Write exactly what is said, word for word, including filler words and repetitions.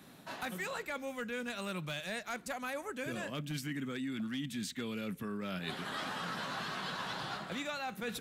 I feel like I'm overdoing it a little bit. Am, am I overdoing no, it? I'm just thinking about you and Regis going out for a ride. Have you got that picture?